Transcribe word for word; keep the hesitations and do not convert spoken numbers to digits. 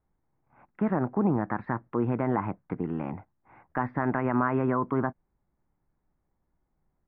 Kerran kuningatar sattui heidän lähettyvilleen. Kassandra ja Maija joutuivat